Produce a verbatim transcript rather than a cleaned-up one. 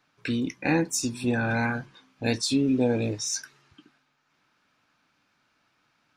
Thérapie antivirale réduit le risque.